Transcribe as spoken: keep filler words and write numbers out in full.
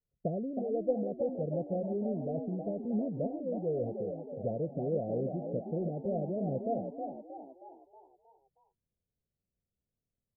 તાલીમ મેળવવા માટે કર્મચારીઓની ઉદાસીનતાથી હું દંગ થઈ ગયો હતો જ્યારે તેઓ આયોજિત સત્રો માટે આવ્યા નહોતા.